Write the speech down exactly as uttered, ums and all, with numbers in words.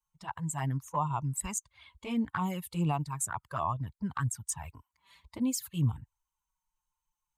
an seinem Vorhaben fest, den AfD-Landtagsabgeordneten anzuzeigen. Denise Friemann.